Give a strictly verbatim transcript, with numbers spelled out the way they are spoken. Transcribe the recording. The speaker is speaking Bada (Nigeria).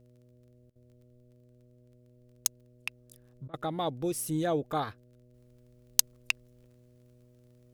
Bakama bosi yauka.